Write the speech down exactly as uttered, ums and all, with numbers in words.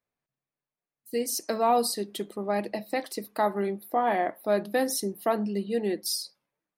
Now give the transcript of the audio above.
This allows it to provide effective covering fire for advancing friendly units.